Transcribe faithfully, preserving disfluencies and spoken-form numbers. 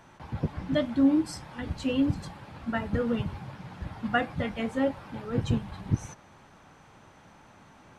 The dunes are changed by the wind, but the desert never changes.